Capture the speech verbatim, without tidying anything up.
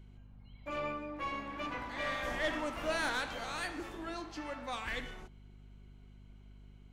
And with that, I'm thrilled to invite